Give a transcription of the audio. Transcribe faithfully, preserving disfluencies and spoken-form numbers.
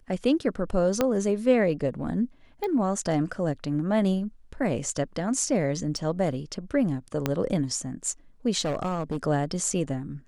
I think your proposal is a very good one, and whilst I am collecting the money, pray step downstairs and tell Betty to bring up the little innocents. We shall all be glad to see them."